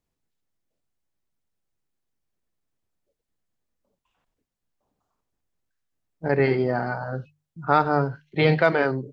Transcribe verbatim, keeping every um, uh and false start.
अरे यार। हाँ हाँ, प्रियंका मैम।